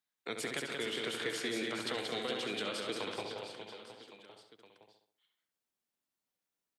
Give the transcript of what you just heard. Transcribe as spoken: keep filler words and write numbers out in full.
Un de ces quatre, je te ferai essayer une partie en combat et tu me diras ce que t'en penses.